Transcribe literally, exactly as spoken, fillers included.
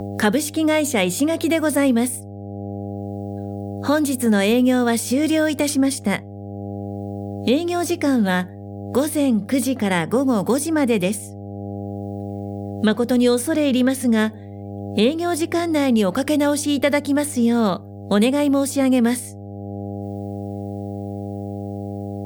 株式会社石垣でございます。本日の営業は終了いたしました。営業時間はごぜんくじからごごごじまでです。誠に恐れ入りますが、営業時間内におかけ直しいただきますようお願い申し上げます。